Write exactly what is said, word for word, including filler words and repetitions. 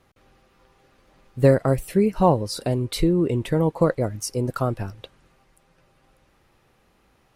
There are three halls and two internal courtyards in the compound.